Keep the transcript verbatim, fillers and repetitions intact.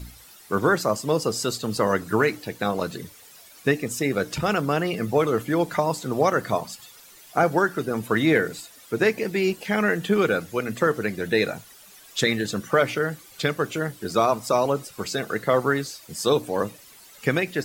Reverse osmosis systems are a great technology. They can save a ton of money in boiler fuel cost and water cost. I've worked with them for years, but they can be counterintuitive when interpreting their data. Changes in pressure, temperature, dissolved solids, percent recoveries, and so forth can make just